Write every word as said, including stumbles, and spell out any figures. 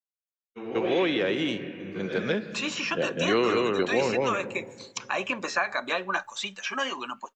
Yo voy ahí, ¿me entendés? Sí, sí, yo te entiendo. Yo Lo que te yo estoy yo diciendo es voy. que hay que empezar a cambiar algunas cositas. Yo no digo que no, pues